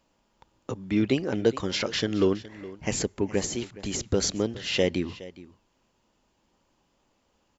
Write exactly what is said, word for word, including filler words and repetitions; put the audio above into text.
A building under construction loan has a progressive disbursement schedule.